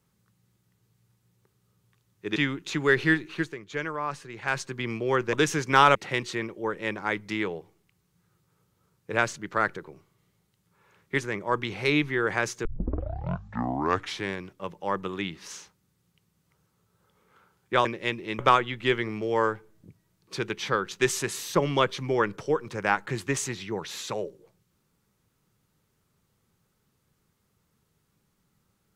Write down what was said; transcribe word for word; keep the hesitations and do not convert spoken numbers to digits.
It is to, to where, here, here's the thing, generosity has to be more than, this is not a tension or an ideal. It has to be practical. Here's the thing, our behavior has to be direction of our beliefs. Y'all, and, and, and about you giving more to the church, this is so much more important to that because this is your soul.